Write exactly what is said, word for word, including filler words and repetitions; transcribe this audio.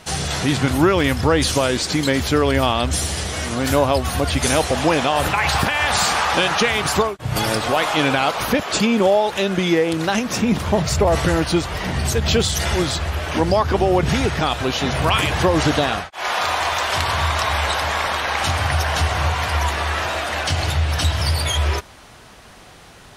He's been really embraced by his teammates early on. We know how much he can help them win. Oh, nice pass. And James throws. As White in and out. fifteen all N B A, nineteen All-Star appearances. It just was remarkable what he accomplished as Bryant throws it down.